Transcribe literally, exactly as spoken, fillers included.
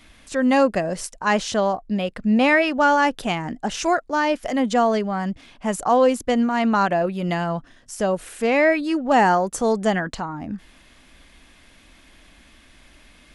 Or no ghost, I shall make merry while I can. A short life and a jolly one has always been my motto, you know, so fare you well till dinner time.